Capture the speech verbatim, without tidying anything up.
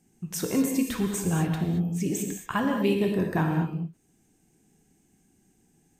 und zur Institutsleitung. Sie ist alle Wege gegangen.